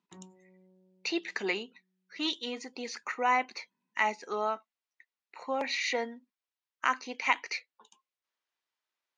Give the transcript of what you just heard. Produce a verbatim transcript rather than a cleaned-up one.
Typically, he is described as a Persian architect.